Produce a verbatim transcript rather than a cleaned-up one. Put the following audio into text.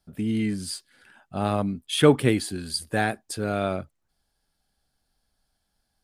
these um, showcases that uh,